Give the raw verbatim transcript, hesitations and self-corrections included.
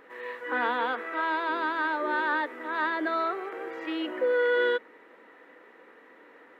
母は楽しく